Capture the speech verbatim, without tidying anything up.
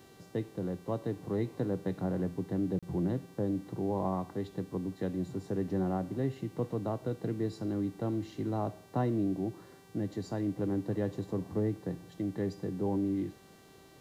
aspectele, toate proiectele pe care le putem depune pentru a crește producția din surse regenerabile și totodată trebuie să ne uităm și la timingul necesar implementării acestor proiecte. Știm că este două mii